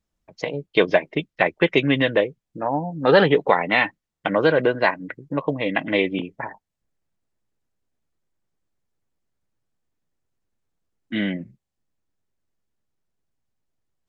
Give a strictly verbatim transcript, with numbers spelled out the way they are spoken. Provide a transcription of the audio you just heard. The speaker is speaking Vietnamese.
sẽ kiểu giải thích giải quyết cái nguyên nhân đấy, nó nó rất là hiệu quả nha, và nó rất là đơn giản, nó không hề nặng nề gì cả. Ừ.